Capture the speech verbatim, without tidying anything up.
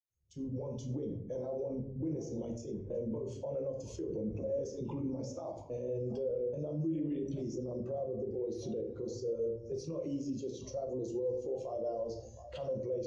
to want to win, and I want winners in my team, and both on and off the field, and players, including my staff. And uh, and I'm really, really pleased, and I'm proud of the boys today, because uh, it's not easy just to travel as well, four or five hours, come and play.